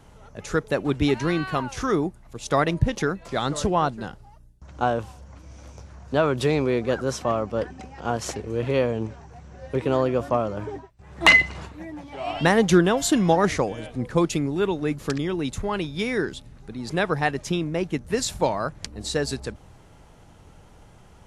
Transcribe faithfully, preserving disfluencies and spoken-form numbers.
a trip that would be a dream come true for starting pitcher John Sawadna. I've never dreamed we would get this far, but honestly, we're here and we can only go farther. Manager Nelson Marshall has been coaching Little League for nearly twenty years, but he's never had a team make it this far and says it's a